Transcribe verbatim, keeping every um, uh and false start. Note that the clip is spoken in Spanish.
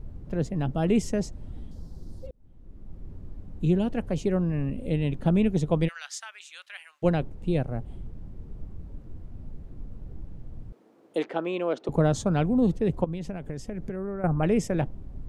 otras en las malezas, y las otras cayeron en, en el camino que se comieron las aves y otras en buena tierra. El camino es tu corazón. Algunos de ustedes comienzan a crecer, pero las malezas, las